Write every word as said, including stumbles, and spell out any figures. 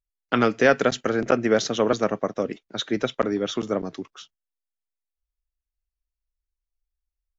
En el teatre es presenten diverses obres de repertori, escrites per diversos dramaturgs.